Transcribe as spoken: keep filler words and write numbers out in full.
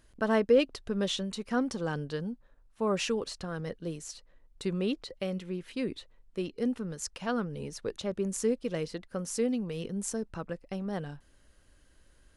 but I begged permission to come to London, for a short time at least, to meet and refute the infamous calumnies which had been circulated concerning me in so public a manner.